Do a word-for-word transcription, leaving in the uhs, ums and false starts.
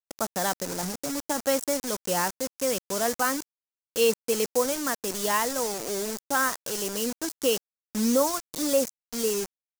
pasará, pero la gente muchas veces lo que hace es que decora el baño, este, le ponen material o, o usa elementos que no les, les